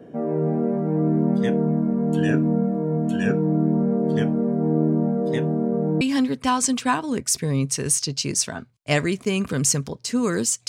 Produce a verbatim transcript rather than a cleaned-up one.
Clip, clip, clip, clip, clip. three hundred thousand travel experiences to choose from. Everything from simple tours